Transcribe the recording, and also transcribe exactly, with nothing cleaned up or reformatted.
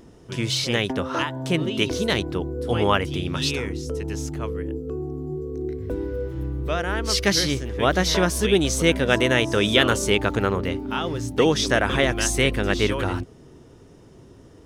及しないと発見できないと思われていました。しかし私はすぐに成果が出ないと嫌な性格なので、どうしたら早く成果が出るか